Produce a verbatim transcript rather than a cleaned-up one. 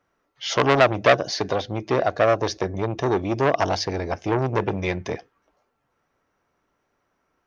Sólo la mitad se transmite a cada descendiente debido a la segregación independiente.